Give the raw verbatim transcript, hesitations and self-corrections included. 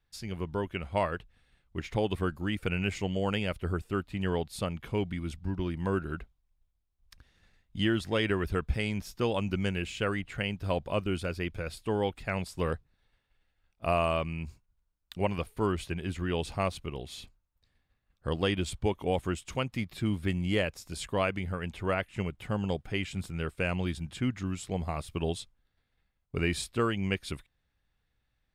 of a broken heart, which told of her grief and initial mourning after her thirteen-year-old son Kobe was brutally murdered. Years later, with her pain still undiminished, Sherry trained to help others as a pastoral counselor, um, one of the first in Israel's hospitals. Her latest book offers twenty-two vignettes describing her interaction with terminal patients and their families in two Jerusalem hospitals, with a stirring mix of